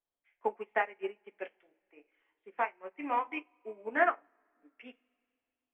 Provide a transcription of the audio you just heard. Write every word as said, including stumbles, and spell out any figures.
conquistare diritti per tutti. Si fa in molti modi, una,